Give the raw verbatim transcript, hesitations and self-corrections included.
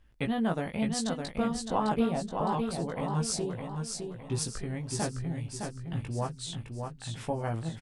In another instant, both body and box were in the sea, disappearing suddenly, at once and forever.